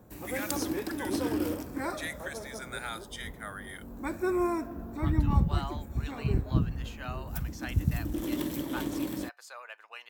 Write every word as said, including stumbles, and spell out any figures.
Jake Christie's in the house. Jake, how are you? I'm doing well, really loving the show. I'm excited that we get to about to see this episode. I've been waiting